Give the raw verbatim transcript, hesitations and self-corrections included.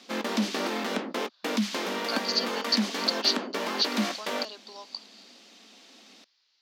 Как сделать удачный домашний в контуре блок?